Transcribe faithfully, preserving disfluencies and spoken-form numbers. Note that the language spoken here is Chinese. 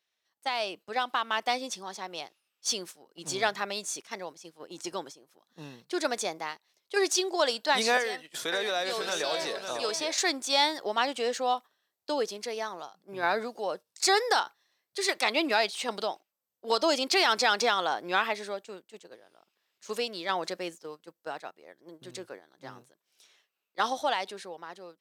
在不让爸妈担心情况下面幸福，以及让他们一起看着我们幸福，以及跟我们幸福，嗯，就这么简单。就是经过了一段时间，应该是随着越来越深的了解，有些, 有些瞬间，我妈就觉得说，都已经这样了，女儿如果真的就是感觉女儿也劝不动，我都已经这样这样这样了，女儿还是说就就这个人了，除非你让我这辈子都就不要找别人，那就这个人了、嗯、这样子。然后后来就是我妈就